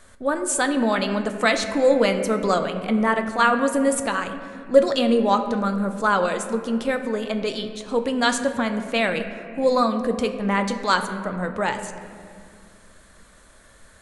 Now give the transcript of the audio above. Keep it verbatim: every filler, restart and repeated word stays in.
One sunny morning when the fresh, cool winds were blowing and not a cloud was in the sky, little Annie walked among her flowers, looking carefully into each, hoping thus to find the fairy, who alone could take the magic blossom from her breast.